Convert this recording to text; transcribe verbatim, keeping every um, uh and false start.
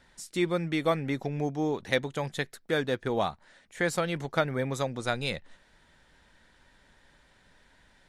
스티븐 비건 미 국무부 대북정책 특별대표와 최선희 북한 외무성 부상이